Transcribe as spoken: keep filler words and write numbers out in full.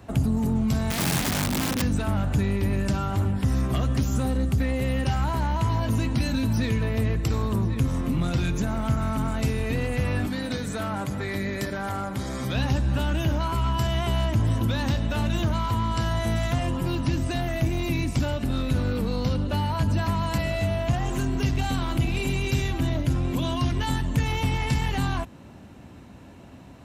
तू मैं मिर्जा तेरा अक्सर तेरा जिक्र छिड़े तो मर जाना ये मिर्जा तेरा। बेहतर हाय बेहतर हाय तुझसे ही सब होता जाए, जिंदगानी में होना तेरा।